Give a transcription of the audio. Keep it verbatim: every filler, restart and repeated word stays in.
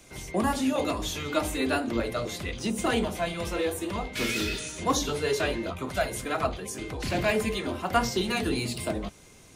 同じ評価の就活生男女がいたとして、実は今採用されやすいのは女性です。もし女性社員が極端に少なかったりすると、社会責任を果たしていないと認識されます。